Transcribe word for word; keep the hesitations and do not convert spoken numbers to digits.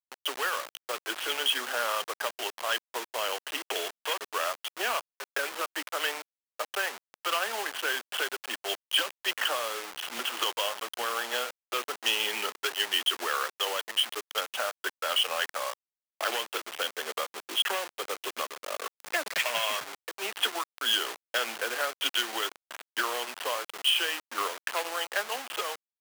to wear it. But as soon as you have a couple of high-profile people photographed, yeah, it ends up becoming a thing. But I always say, say to people, just because Missus Obama's wearing it doesn't mean that you need to wear it, though I think she's a fantastic fashion icon. I won't say the same thing about Missus Trump, but that's another matter. Um, it needs to work for you, and it has to do with your own size and shape, your own coloring, and also